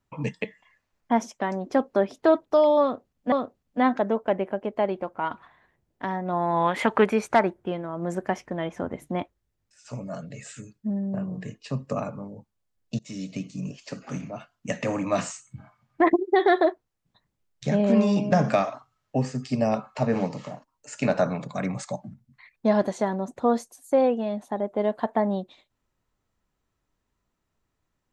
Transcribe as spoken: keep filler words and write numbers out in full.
ね。確かに、ちょっと人との、なんかどっか出かけたりとか、あのー食事したりっていうのは難しくなりそうですね。そうなんです。うん。なので、ちょっとあの、一時的にちょっと今やっております。え逆になんー、かお好きな食べ物とか、好きな食べ物とかありますか？いや、私、あの、糖質制限されてる方に